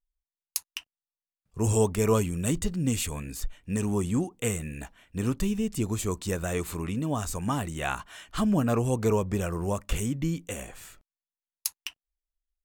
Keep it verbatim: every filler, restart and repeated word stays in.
Ruhonge rwa United Nations nĩruo U N nĩruteithĩtie gũcokia thayũ bũrũri-inĩ wa Somalia hamwe na ruhonge rwa mbirarũ rwa K D F.